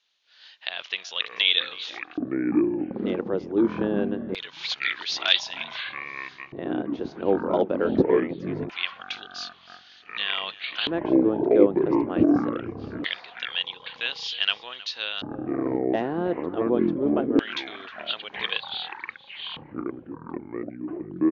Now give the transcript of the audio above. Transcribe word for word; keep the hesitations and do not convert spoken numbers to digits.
have things like native, native resolution, native speed resizing, and just an overall better experience using VMware tools. Now, I'm actually going to go and customize the settings. You're going to get the menu like this, and I'm going to add, I'm going to move my memory to, I'm going to give it